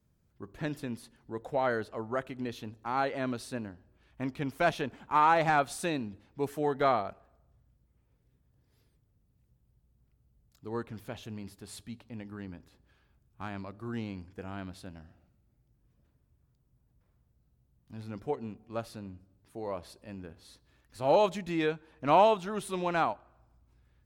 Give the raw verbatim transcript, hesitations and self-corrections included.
Repentance requires a recognition, I am a sinner, and confession, I have sinned before God. The word confession means to speak in agreement. I am agreeing that I am a sinner. There's an important lesson for us in this. Because all of Judea and all of Jerusalem went out.